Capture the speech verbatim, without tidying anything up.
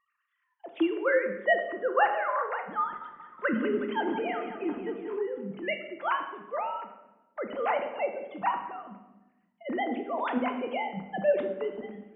A few words as to the weather or whatnot. When things come down, is just a little to mix a glass of grog, or to light a pipe of tobacco, and then to go on deck again about his business.